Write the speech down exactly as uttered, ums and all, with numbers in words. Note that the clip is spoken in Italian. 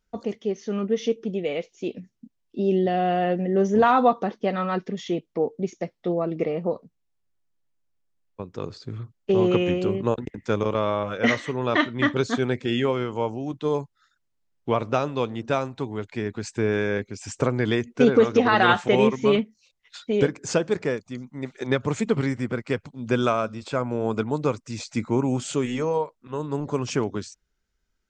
perché sono due ceppi diversi. Il, lo slavo appartiene a un altro ceppo rispetto al greco. Fantastico, non ho capito. E No, niente, allora era solo una- un'impressione che io avevo avuto guardando ogni tanto quel che- queste, queste strane sì, lettere, no, questi che prendono caratteri, forma. sì, sì, Per- sai perché? Ti- ne approfitto per dirti perché della, diciamo, del mondo artistico russo io non, non conoscevo questi